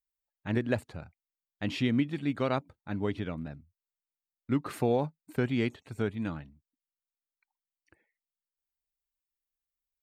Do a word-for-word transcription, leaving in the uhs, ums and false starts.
and had left her, and she immediately got up and waited on them. Luke four, thirty-eight to thirty-nine.